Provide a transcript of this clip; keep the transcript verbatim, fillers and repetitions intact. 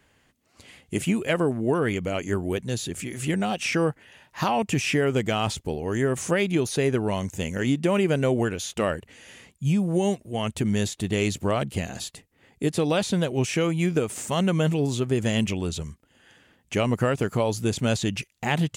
If you ever worry about your witness, if, you, if you're not sure how to share the gospel, or you're afraid you'll say the wrong thing, or you don't even know where to start, you won't want to miss today's broadcast. It's a lesson that will show you the fundamentals of evangelism. John MacArthur calls this message attitude